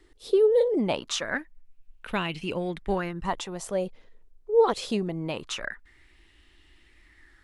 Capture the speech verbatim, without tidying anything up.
"Human nature?" cried the old boy impetuously. "What human nature?"